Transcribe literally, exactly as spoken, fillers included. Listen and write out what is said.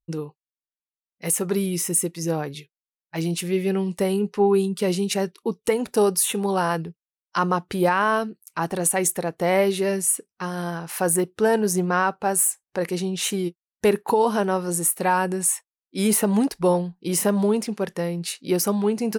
É sobre isso esse episódio. A gente vive num tempo em que a gente é o tempo todo estimulado a mapear, a traçar estratégias, a fazer planos e mapas para que a gente percorra novas estradas. E isso é muito bom, isso é muito importante. E eu sou muito